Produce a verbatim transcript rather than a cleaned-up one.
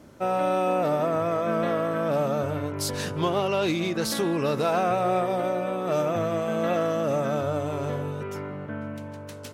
Maleïda soledat.